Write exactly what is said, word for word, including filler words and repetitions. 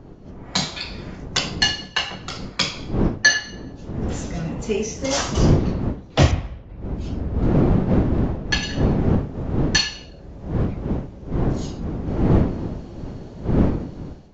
Just going to taste it.